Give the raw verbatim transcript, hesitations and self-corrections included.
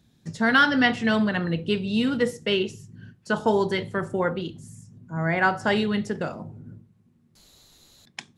To turn on the metronome, and I'm going to give you the space to hold it for four beats. All right, I'll tell you when to go.